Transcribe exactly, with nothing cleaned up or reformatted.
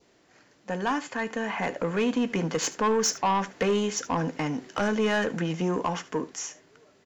The last title had already been disposed of based on an earlier review of Boots.